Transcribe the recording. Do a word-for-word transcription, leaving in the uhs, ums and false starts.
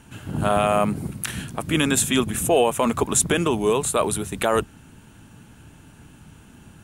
Um, I've been in this field before. I found a couple of spindle whorls. That was with the Garrett